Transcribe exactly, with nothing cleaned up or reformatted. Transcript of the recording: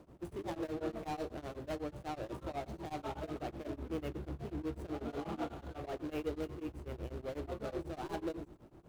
to see how that works out. Uh, that works out as far as traveling, like and being able to compete with some of the you know, like made Olympics and, and where it would go. So I'd love to